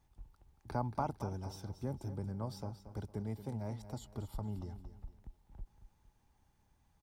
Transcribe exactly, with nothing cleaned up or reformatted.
Gran parte de las serpientes venenosas pertenecen a esta superfamilia.